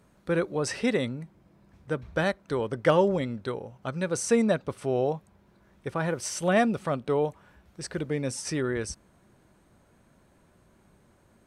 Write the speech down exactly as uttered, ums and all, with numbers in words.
but it was hitting the back door, the gull wing door. I've never seen that before. If I had have slammed the front door, this could have been a serious